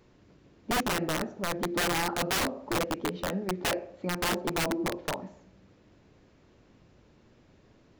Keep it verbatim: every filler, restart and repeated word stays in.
These members, who have diploma above qualification, reflect Singapore's evolving workforce.